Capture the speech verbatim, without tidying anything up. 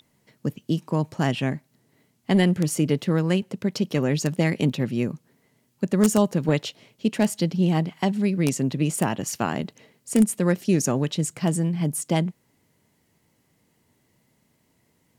with equal pleasure, and then proceeded to relate the particulars of their interview, with the result of which he trusted he had every reason to be satisfied, since the refusal which his cousin had steadfastly